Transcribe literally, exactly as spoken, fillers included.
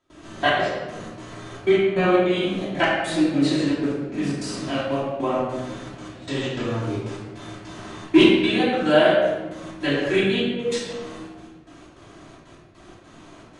If you have any messages, this about one message only. We clear that the create